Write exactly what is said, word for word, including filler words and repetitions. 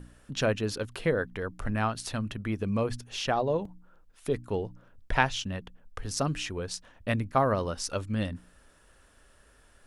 Judges of character pronounced him to be the most shallow, fickle, passionate, presumptuous, and garrulous of men.